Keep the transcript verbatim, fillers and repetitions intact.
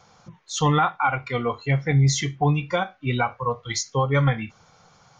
son la arqueología fenicio-púnica y la protohistoria mediterránea.